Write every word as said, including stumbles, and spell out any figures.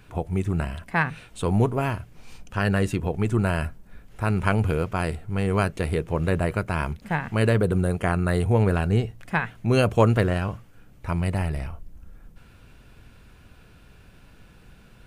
หกมิถุนาสมมุติว่าภายในสิบหกมิถุนาท่านพังเผลอไปไม่ว่าจะเหตุผลใดๆก็ตามไม่ได้ไปดำเนินการในห่วงเวลานี้เมื่อพ้นไปแล้วทำไม่ได้แล้ว